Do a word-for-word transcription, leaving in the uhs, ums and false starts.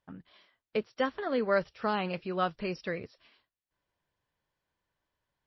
It's definitely worth trying if you love pastries.